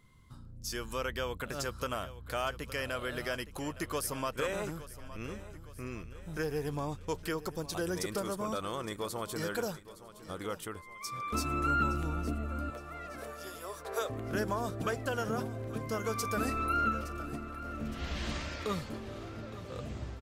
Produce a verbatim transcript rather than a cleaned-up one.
చివరిగా ఒకటి చెప్తున్నా, కాటికైనా వెళ్ళి గాని కూటి కోసం మాత్రం. ఒకే ఒక్క పంచ్ డైలాగ్ చెప్తాను, నీకోసం వచ్చింది. అది కాదు చూడు. రే మా బైక్ తాడరా, త్వరగా వచ్చేస్తానే.